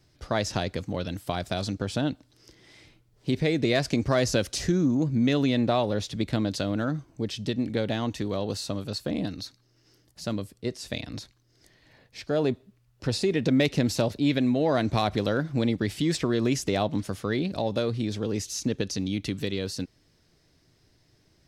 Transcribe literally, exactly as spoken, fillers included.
price hike of more than five thousand percent. He paid the asking price of two million dollars to become its owner, which didn't go down too well with some of his fans, some of its fans. Shkreli proceeded to make himself even more unpopular when he refused to release the album for free, although he's released snippets in YouTube videos since.